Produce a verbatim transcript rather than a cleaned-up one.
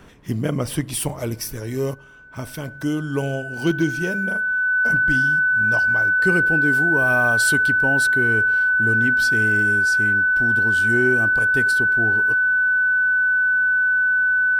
et même à ceux qui sont à l'extérieur, afin que l'on redevienne un pays normal. Que répondez-vous à ceux qui pensent que l'O N I P, c'est, c'est une poudre aux yeux, un prétexte pour...